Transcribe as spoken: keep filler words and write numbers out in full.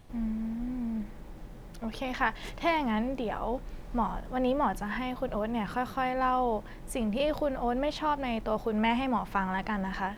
อืมโอเคค่ะถ้าอย่างนั้นเดี๋ยวหมอวันนี้หมอจะให้คุณโอ๊ตเนี่ยค่อยๆเล่าสิ่งที่คุณโอ๊ตไม่ชอบในตัวคุณแม่ให้หมอฟังแล้วกันนะคะ